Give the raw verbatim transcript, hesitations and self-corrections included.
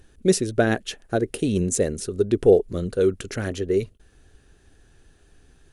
Missus Batch had a keen sense of the deportment owed to tragedy.